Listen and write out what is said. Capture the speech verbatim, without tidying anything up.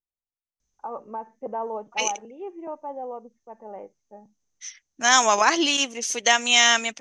Mas pedalou ao ar livre ou pedalou a bicicleta elétrica? Não, ao ar livre. Fui dar minha, minha